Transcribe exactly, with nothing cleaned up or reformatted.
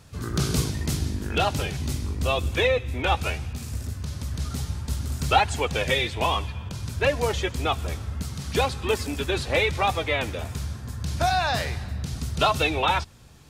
Nothing. The big nothing. That's what the Hays want. They worship nothing. Just listen to this Hay propaganda. Hey! Nothing lasts.